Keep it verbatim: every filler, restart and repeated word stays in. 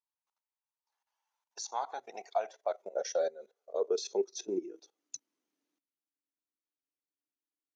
Es mag ein wenig altbacken erscheinen, aber es funktioniert.